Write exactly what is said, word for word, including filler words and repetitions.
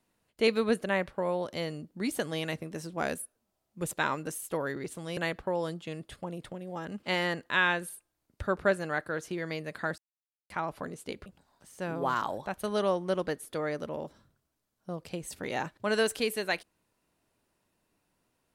David was denied parole in recently, and I think this is why it was, was found, this story recently, denied parole in June twenty twenty-one. And as per prison records, he remains incarcerated in California State. So wow, that's a little little bit story, a little little case for you. One of those cases I